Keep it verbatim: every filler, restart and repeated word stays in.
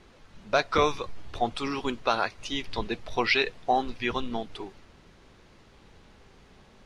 Bakov prend toujours une part active dans des projets environnementaux.